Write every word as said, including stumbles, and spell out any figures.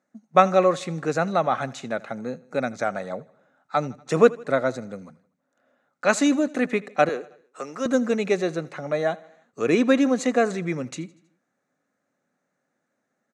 बांगालरसिम गोजान लामा हान्थिना थांनो गोनां जानायाव आं जोबोद रागा जोंदोंमोन। गासैबो ट्रेफिक आरो होंगो दोंगोनि गेजेरजों थांनाया ओरैबायदि मोनसे गाज्रि बिमोन्थि।